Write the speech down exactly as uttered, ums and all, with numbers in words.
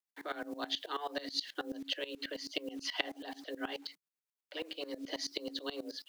Fur watched all this from the tree, twisting its head left and right, blinking and testing its wings